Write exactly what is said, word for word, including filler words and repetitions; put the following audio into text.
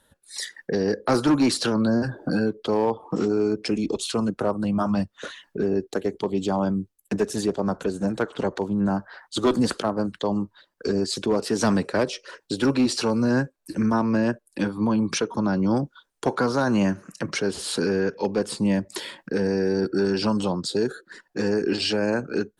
A z drugiej strony to, czyli od strony prawnej mamy, tak jak powiedziałem, decyzję pana prezydenta, która powinna zgodnie z prawem tą sytuację zamykać. Z drugiej strony mamy w moim przekonaniu pokazanie przez obecnie rządzących, że